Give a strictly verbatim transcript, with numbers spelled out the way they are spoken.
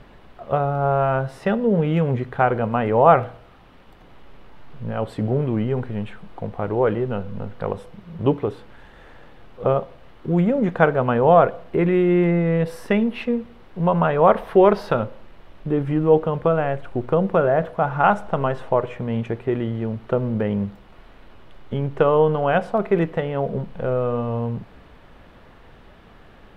Uh, sendo um íon de carga maior, né, o segundo íon que a gente comparou ali, na, naquelas duplas, uh, o íon de carga maior, ele sente uma maior força devido ao campo elétrico. O campo elétrico arrasta mais fortemente aquele íon também. Então, não é só que ele tenha um, uh,